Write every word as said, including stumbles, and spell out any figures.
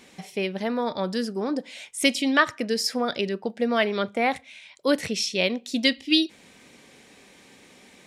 Fait vraiment en deux secondes. C'est une marque de soins et de compléments alimentaires autrichienne qui depuis